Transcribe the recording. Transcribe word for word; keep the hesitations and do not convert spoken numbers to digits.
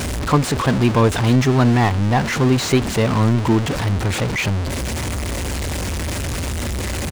Consequently, both angel and man naturally seek their own good and perfection.